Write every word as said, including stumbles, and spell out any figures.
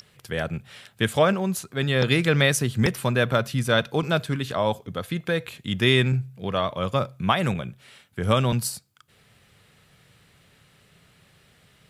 werden. Wir freuen uns, wenn ihr regelmäßig mit von der Partie seid und natürlich auch über Feedback, Ideen oder eure Meinungen. Wir hören uns